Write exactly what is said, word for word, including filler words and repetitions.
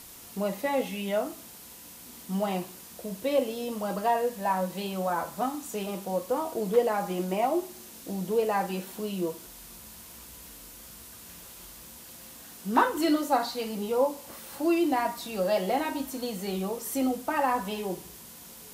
Moi faire jus, moi couper li, moi bral laver avant, c'est important. Ou doit laver main ou doit laver fruit yo. Mam di nous ça chéri yo, fruit naturel, les n'a utiliser yo, si nous pas laver yo